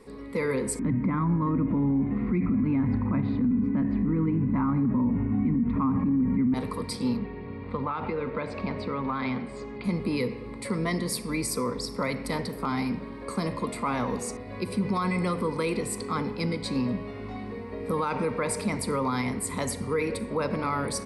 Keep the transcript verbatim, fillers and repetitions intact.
There is a downloadable frequently asked questions that's really valuable in talking with your medical team. The Lobular Breast Cancer Alliance can be a tremendous resource for identifying clinical trials. If you want to know the latest on imaging, the Lobular Breast Cancer Alliance has great webinars